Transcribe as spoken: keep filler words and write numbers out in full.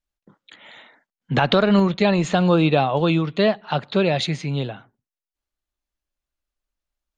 Datorren urtean izango dira hogei urte aktore hasi zinela.